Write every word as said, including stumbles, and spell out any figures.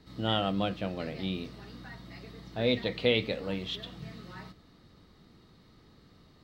Not how much I'm going to eat. I ate the cake at least.